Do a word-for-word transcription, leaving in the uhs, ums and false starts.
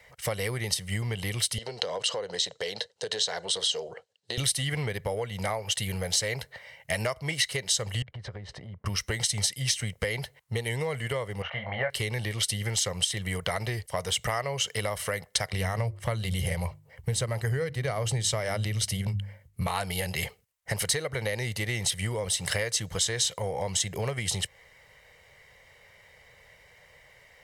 for at lave et interview med Little Steven, der optrådte med sit band The Disciples of Soul. Little Steven med det borgerlige navn Steven Van Zandt er nok mest kendt som leadguitarist i Bruce Springsteens E Street Band, men yngre lyttere vil måske mere kende Little Steven som Silvio Dante fra The Sopranos eller Frank Tagliano fra Lilyhammer. Men som man kan høre i dette afsnit, så er Little Steven meget mere end det. Han fortæller blandt andet i dette interview om sin kreative proces og om sin undervisnings